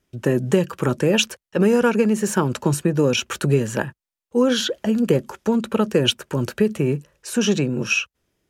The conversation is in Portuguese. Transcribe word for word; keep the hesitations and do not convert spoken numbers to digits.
da DECO Proteste, a maior organização de consumidores portuguesa. Hoje, em deco ponto proteste ponto pt, sugerimos